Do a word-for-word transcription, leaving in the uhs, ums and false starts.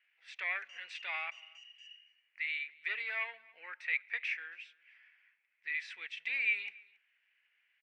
start and stop the video or take pictures. The switch D